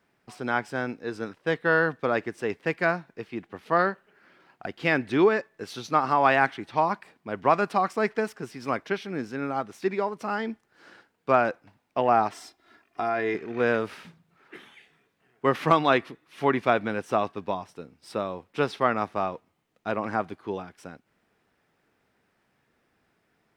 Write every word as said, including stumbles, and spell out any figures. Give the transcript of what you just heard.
Boston accent isn't thicker, but I could say thicka if you'd prefer. I can't do it. It's just not how I actually talk. My brother talks like this because he's an electrician. He's in and out of the city all the time. But alas, I live, we're from like forty-five minutes south of Boston. So just far enough out, I don't have the cool accent.